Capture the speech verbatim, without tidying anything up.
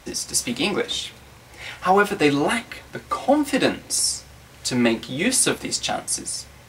is to speak English. However, they lack the confidence to make use of these chances.